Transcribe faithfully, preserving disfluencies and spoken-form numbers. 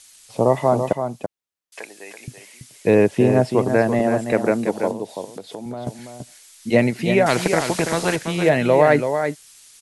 صراحة انت انت اللي زي دي آه، في ناس واخداها ان هي ماسكه براند وخلاص، بس هم يعني في على فكره في وجهه نظري في يعني لو عايز